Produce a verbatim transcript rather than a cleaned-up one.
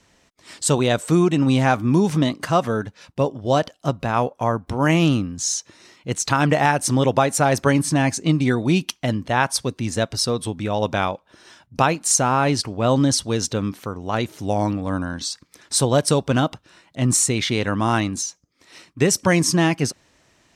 So we have food and we have movement covered, but what about our brains? It's time to add some little bite-sized brain snacks into your week, and that's what these episodes will be all about. Bite-sized wellness wisdom for lifelong learners. So let's open up and satiate our minds. This brain snack is